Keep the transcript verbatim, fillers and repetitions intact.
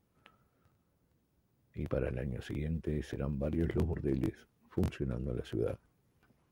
Y para el año siguiente serán varios los burdeles funcionando en la ciudad.